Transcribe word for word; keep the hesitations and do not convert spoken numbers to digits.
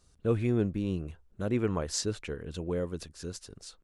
No human being, not even my sister, is aware of its existence.